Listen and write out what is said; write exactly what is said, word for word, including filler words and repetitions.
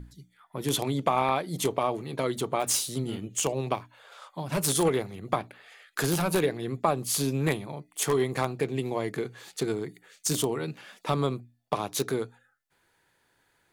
哦，就从一八一九八五年到一九八七年中吧，哦，他只做两年半，可是他这两年半之内哦，邱元康跟另外一个这个制作人，他们把这个